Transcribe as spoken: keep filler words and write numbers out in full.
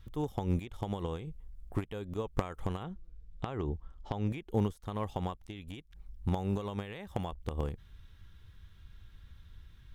বহুতো সংগীত সমলয়, কৃতজ্ঞ প্ৰাৰ্থনা আৰু সংগীত অনুষ্ঠানৰ সমাপ্তিৰ গীত মঙ্গলমেৰে সমাপ্ত হয়।